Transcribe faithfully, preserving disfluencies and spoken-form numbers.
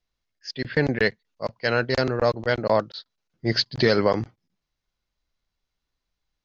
Stephen Drake, of Canadian rock band Odds, mixed the album.